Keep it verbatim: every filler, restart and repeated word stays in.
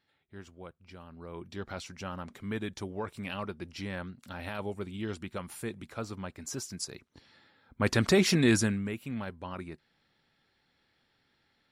Here's what John wrote. Dear Pastor John, I'm committed to working out at the gym. I have over the years become fit because of my consistency. My temptation is in making my body a